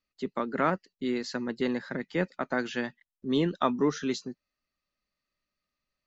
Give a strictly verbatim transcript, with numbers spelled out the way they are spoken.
типа «Град» и самодельных ракет, а также мин обрушились на